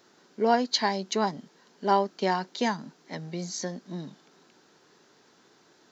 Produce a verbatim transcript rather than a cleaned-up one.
Loy Chye Chuan Low Thia Khiang and Vincent Ng